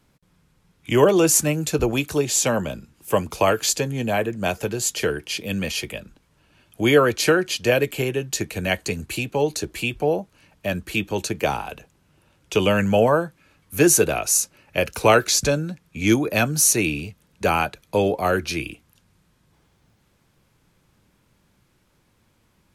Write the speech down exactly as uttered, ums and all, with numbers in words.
You're listening to the weekly sermon from Clarkston United Methodist Church in Michigan. We are a church dedicated to connecting people to people and people to God. To learn more, visit us at clarkston u m c dot org.